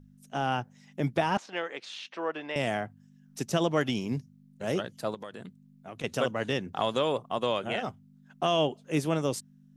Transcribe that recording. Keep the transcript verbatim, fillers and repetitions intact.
uh, ambassador extraordinaire to Telebardine, right? Right, Telebardine. Okay, Telebardine. Although, although again, oh, oh, he's one of those